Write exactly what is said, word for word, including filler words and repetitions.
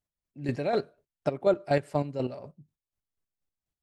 Literal, tal cual, I found the love.